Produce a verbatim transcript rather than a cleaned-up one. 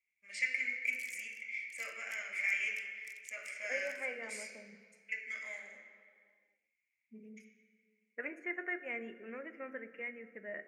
المشاكل ممكن تزيد، سواء بقى في عيالي، سواء في اي في حاجة نص عامة. بيتنا. اه. مم. طب انت شايفة، طيب يعني من وجهة نظرك يعني وكده